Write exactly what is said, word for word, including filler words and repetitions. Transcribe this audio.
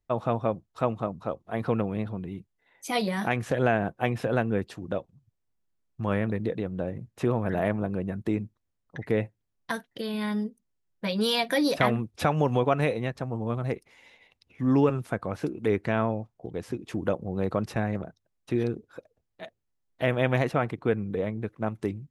Không không không không không không, anh không đồng ý, anh không đồng ý. Sao vậy? Anh sẽ là anh sẽ là người chủ động mời em đến địa điểm đấy chứ không phải là em là người nhắn tin. Ok. Ok anh. Vậy nha, có gì anh. Trong trong một mối quan hệ nhé, trong một mối quan hệ luôn phải có sự đề cao của cái sự chủ động của người con trai em ạ, chứ em em hãy cho anh cái quyền để anh được nam tính.